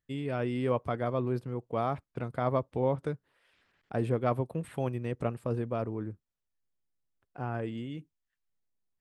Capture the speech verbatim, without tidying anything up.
E aí eu apagava a luz do meu quarto, trancava a porta, aí jogava com fone, né, pra não fazer barulho. Aí